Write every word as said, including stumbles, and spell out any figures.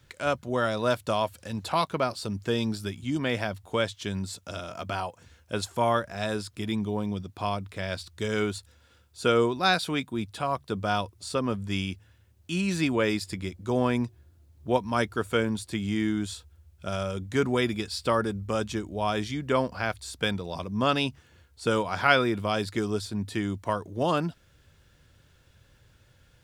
up where I left off and talk about some things that you may have questions uh, about as far as getting going with the podcast goes. So last week we talked about some of the easy ways to get going, what microphones to use, a uh, good way to get started budget-wise. You don't have to spend a lot of money, so I highly advise go listen to part one.